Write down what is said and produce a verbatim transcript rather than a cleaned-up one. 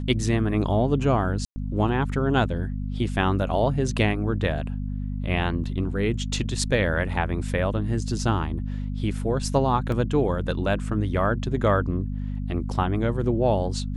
Examining all the jars, one after another, he found that all his gang were dead, and, enraged to despair at having failed in his design, he forced the lock of a door that led from the yard to the garden, and climbing over the walls,